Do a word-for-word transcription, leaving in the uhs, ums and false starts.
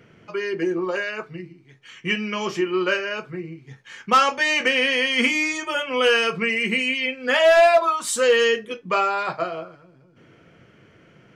baby left me, you know she left me. My baby even left me, he never said goodbye.